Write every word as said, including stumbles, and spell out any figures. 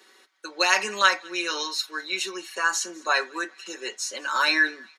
The wagon-like wheels were usually fastened by wood pivots and iron